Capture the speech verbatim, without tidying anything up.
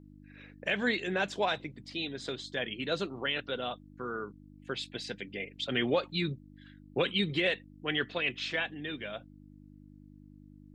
Every and that's why I think the team is so steady. He doesn't ramp it up for for specific games. I mean, what you what you get when you're playing Chattanooga